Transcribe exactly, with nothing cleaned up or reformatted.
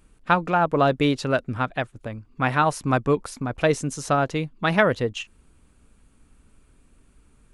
How glad will I be to let them have everything, my house, my books, my place in society, my heritage.